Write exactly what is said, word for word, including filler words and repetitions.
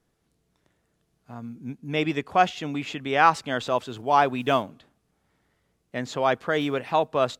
Um, maybe the question we should be asking ourselves is why we don't. And so I pray you would help us